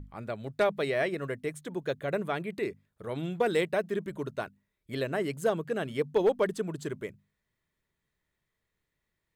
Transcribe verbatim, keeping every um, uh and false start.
அந்த முட்டாப்பய என்னோட டெக்ஸ்ட் புக்க கடன் வாங்கிட்டு ரொம்ப லேட்டா திருப்பி குடுத்தான், இல்லனா எக்ஸாமுக்கு நான் எப்பவோ படிச்சு முடிச்சிருப்பேன்.